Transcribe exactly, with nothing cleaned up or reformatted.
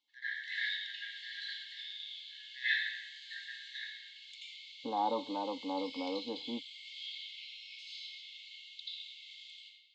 Claro, claro, claro, claro que sí.